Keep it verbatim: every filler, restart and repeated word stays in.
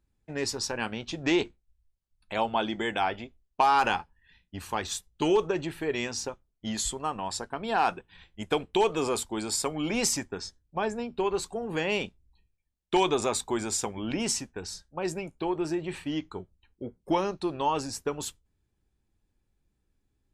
necessariamente dê. É uma liberdade para. E faz toda a diferença isso na nossa caminhada. Então todas as coisas são lícitas, mas nem todas convêm. Todas as coisas são lícitas, mas nem todas edificam. O quanto nós estamos